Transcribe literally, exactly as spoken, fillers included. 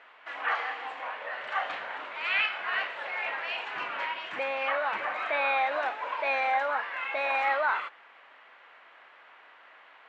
Bella, Bella, Bella, Bella.